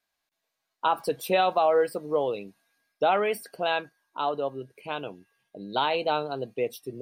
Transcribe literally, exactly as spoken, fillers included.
After twelve hours of rowing, Darius climbed out of the canoe and lay down on the beach to nap.